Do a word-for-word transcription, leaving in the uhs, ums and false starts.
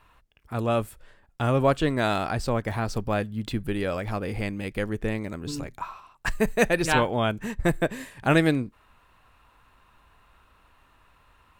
I love I love watching uh I saw like a Hasselblad YouTube video, like how they hand make everything, and I'm just mm. like ah oh. I just yeah. want one. I don't even